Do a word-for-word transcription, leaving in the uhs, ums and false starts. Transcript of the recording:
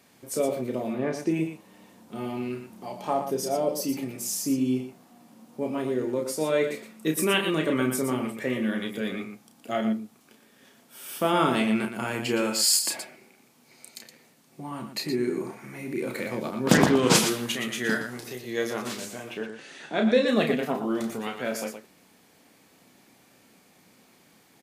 itself and get all nasty. Um, I'll pop this out so you can see what my ear looks like. It's not in like immense amount of pain or anything. I'm fine. I just want to maybe... Okay, hold on. We're going to do a little room change here. I'm going to take you guys on an adventure. I've been in like a different room for my past like